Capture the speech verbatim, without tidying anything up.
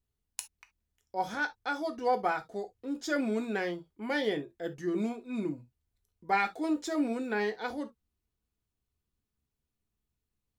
Ɔha ahodoɔ baako nkyɛmu nnan mayen aduonu nnum. Baako nkyɛmu nnan aho